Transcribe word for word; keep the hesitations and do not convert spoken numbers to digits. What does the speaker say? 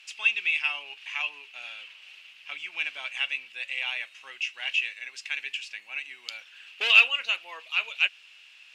Explain to me how how uh, how you went about having the A I approach Ratchet, and it was kind of interesting. Why don't you? Uh... Well, I want to talk more. I would.